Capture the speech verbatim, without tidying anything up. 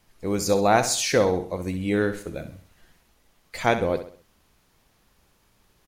It was the last show of the year for them. Cadott